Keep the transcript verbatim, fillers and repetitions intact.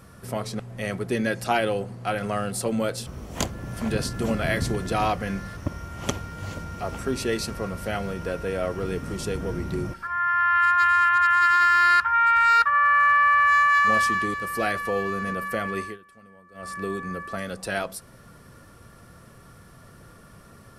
function. And within that title, I didn't learn so much from just doing the actual job, and appreciation from the family that they uh, really appreciate what we do. Once you do the flag fold and then the family hear the twenty-one gun salute and the playing of taps,